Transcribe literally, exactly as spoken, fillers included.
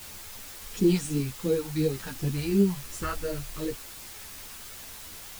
knjizi ko je ubio Katarinu sada, ali